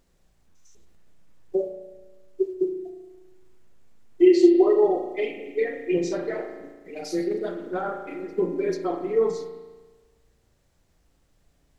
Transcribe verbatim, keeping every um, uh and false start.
Y su juego en lo saca en la segunda mitad en estos tres partidos.